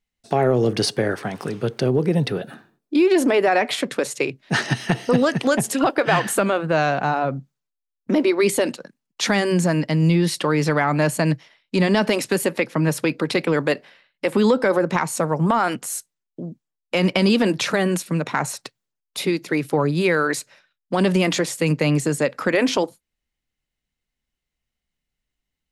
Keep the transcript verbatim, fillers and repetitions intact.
spiral of despair, frankly, but uh, we'll get into it. You just made that extra twisty. So let, let's talk about some of the uh, maybe recent trends and, and news stories around this. And, you know, nothing specific from this week particular, but if we look over the past several months and, and even trends from the past two, three, four years, one of the interesting things is that credential